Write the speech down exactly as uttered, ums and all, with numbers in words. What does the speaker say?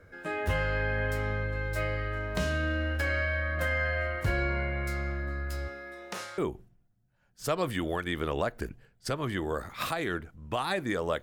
Some of you weren't even elected. Some of you were hired by the elected.